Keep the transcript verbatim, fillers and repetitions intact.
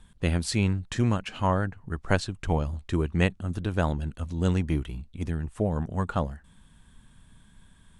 They have seen too much hard, repressive toil to admit of the development of lily beauty, either in form or color.